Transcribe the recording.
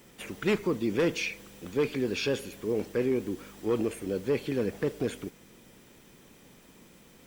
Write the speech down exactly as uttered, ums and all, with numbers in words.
su prihodi veći u dve hiljade šesnaestoj. u ovom periodu u odnosu na dve hiljade petnaestu.